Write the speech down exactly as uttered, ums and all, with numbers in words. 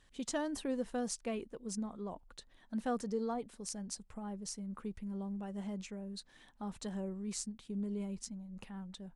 She turned through the first gate that was not locked, and felt a delightful sense of privacy in creeping along by the hedgerows after her recent humiliating encounter.